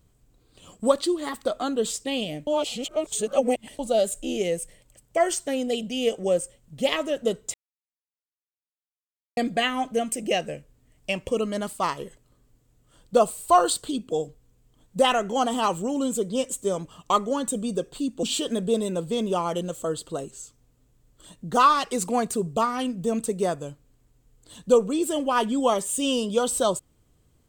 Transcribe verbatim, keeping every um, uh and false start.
What you have to understand us is, first thing they did was gather the t- and bound them together and put them in a fire. The first people that are going to have rulings against them are going to be the people who shouldn't have been in the vineyard in the first place. God is going to bind them together. The reason why you are seeing yourself